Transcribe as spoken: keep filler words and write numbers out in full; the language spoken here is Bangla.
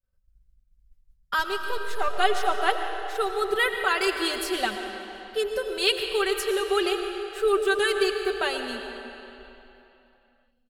আমি খুব সকাল সকাল সমুদ্রের পাড়ে গিয়েছিলাম, কিন্তু মেঘ করেছিল বলে সূর্যোদয় দেখতে পাইনি।